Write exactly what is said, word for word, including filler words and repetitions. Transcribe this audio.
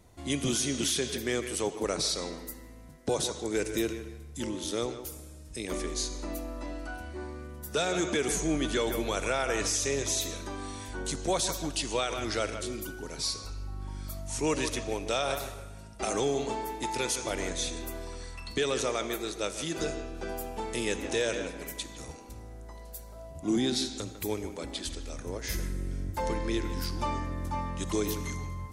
induzindo sentimentos ao coração, possa converter ilusão em afeição. Dá-me o perfume de alguma rara essência que possa cultivar no jardim do coração. Flores de bondade, aroma e transparência, pelas alamedas da vida, em eterna gratidão. Luiz Antônio Batista da Rocha, primeiro de julho de dois mil.